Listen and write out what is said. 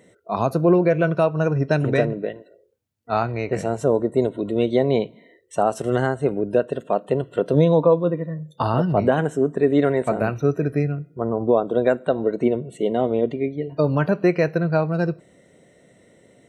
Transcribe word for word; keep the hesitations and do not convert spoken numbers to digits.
අහස පොළොව ගැටලන්න කල්පනා කරලා හිතන්න බෑනේ. ආන් ඒක සංස ඕකේ තියෙන පුදුමේ කියන්නේ ශාස්ත්‍රඥාන්සේ බුද්ධත්වයට පත් වෙන ප්‍රථමයෙන් ඕක අවබෝධ කරගන්න. ප්‍රධාන සූත්‍රය තියෙනවනේ. ප්‍රධාන සූත්‍රය තියෙනවනේ. මම උඹව අඳුනගත්තා උඹට තියෙන සේනාව මේව ටික කියලා. ඔව් මටත් ඒක ඇත්තටම කල්පනා කරලා